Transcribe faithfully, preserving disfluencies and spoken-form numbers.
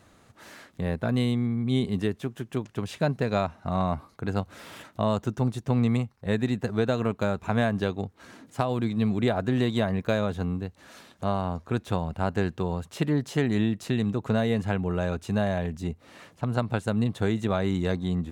예, 따님이 이제 쭉쭉쭉 좀 시간대가, 어, 그래서, 어, 두통지통님이 애들이 왜 다 그럴까요? 밤에 안 자고. 사오육이 님, 우리 아들 얘기 아닐까요? 하셨는데, 아, 그렇죠. 다들 또, 칠일칠일칠 님도 그 나이엔 잘 몰라요. 지나야 알지. 삼삼팔삼 님, 저희 집 아이 이야기인 줄.